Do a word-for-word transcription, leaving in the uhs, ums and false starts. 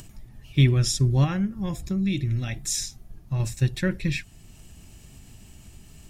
He was one of the leading lights of the Turkish